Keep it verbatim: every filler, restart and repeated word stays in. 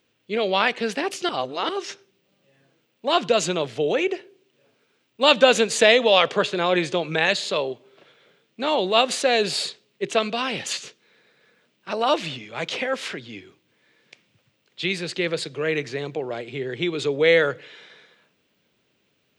You know why? Because that's not love. Love doesn't avoid. Love doesn't say, well, our personalities don't mesh, so. No, love says it's unbiased. I love you. I care for you. Jesus gave us a great example right here. He was aware